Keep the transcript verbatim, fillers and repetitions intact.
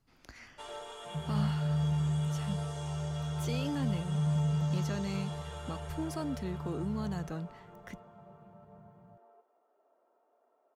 아 참 찡하네요. 예전에 막 풍선 들고 응원하던